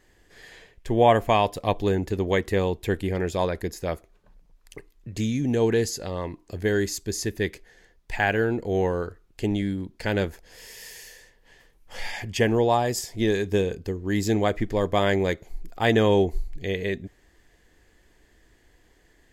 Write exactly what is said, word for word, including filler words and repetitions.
to waterfowl, to upland, to the whitetail, turkey hunters, all that good stuff. Do you notice um, a very specific pattern, or can you kind of generalize you know, the the reason why people are buying? Like, I know it,